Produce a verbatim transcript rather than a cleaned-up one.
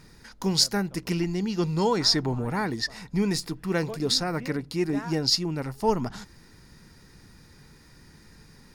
constante que el enemigo no es Evo Morales, ni una estructura anquilosada que requiere y ansía una reforma.